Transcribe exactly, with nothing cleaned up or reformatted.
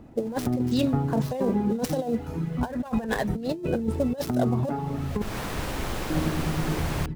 وماسكه تيم حرفيا مثلا اربع بني ادمين، المفروض بس ابقى احط